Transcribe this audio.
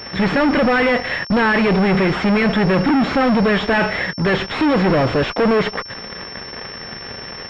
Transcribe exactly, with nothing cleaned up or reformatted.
A Associação trabalha na área do envelhecimento e da promoção do bem-estar das pessoas idosas. Connosco